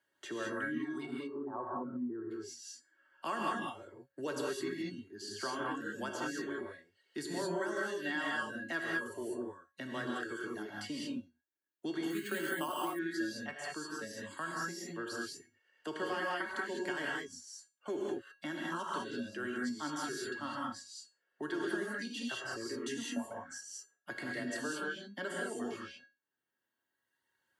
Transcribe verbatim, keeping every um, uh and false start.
to our newly album series. Our motto, what's within you is stronger than what's in your way, is more relevant now than ever before in light of COVID nineteen. We'll be featuring thought leaders and experts in harnessing adversity. They'll provide practical guidance, hope, and optimism during these uncertain times. We're delivering each episode in two formats, a condensed version and a full version.